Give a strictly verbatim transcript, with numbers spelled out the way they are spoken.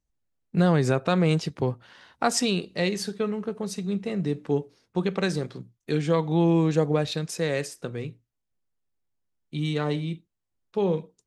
Não, exatamente, pô. Assim, é isso que eu nunca consigo entender, pô. Porque, por exemplo, eu jogo, jogo bastante C S também. E aí, pô.